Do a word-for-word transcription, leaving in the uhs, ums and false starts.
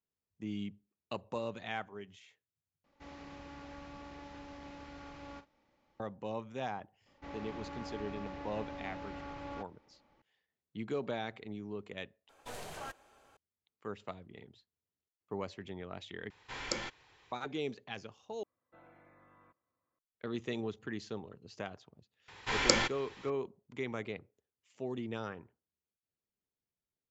the above average or above that, then it was considered an above average performance. You go back and you look at first five games for West Virginia last year. Five games as a whole, everything was pretty similar, the stats wise. But then go go game by game. forty-nine